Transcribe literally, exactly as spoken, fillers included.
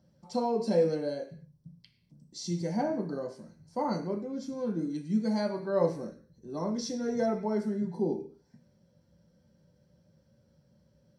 told Taylor that she could have a girlfriend. Fine, go do what you want to do. If you can have a girlfriend, as long as she know you got a boyfriend, you cool.